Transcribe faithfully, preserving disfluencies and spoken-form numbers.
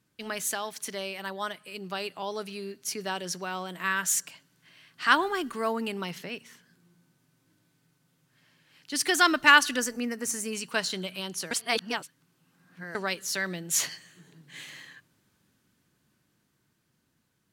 myself today, and I want to invite all of you to that as well and ask, how am I growing in my faith? Just because I'm a pastor doesn't mean that this is an easy question to answer. Yes, to write sermons.